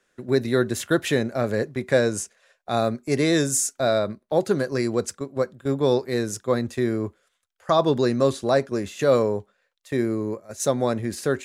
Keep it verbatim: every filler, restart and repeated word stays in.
with your description of it, because um, it is um, ultimately what's what Google is going to probably most likely show to uh, someone who's searching